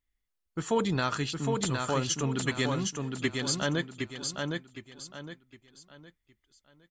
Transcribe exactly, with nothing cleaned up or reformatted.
Bevor die Nachrichten Bevor die zur vollen Stunde beginnen, Stunde gibt es eine, gibt es eine, gibt es eine, gibt es eine, gibt es eine, gibt es eine